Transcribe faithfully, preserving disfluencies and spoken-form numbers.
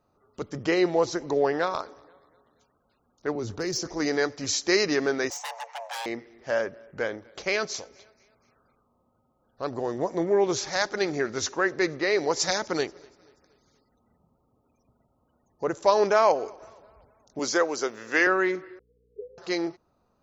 but the game wasn't going on. It was basically an empty stadium, and they said the game had been canceled. I'm going, what in the world is happening here? This great big game, what's happening? What I found out was there was a very shocking